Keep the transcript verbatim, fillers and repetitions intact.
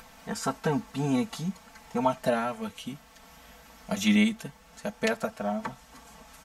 essa tampinha aqui, tem uma trava aqui à direita, você aperta a trava,